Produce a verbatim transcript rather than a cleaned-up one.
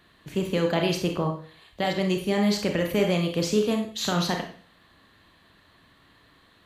Sacrificio eucarístico. Las bendiciones que preceden y que siguen son sagradas.